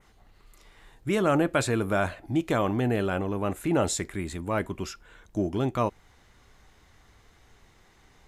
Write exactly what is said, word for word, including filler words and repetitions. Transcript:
Vielä on epäselvää, mikä on meneillään olevan finanssikriisin vaikutus Googlen kautta.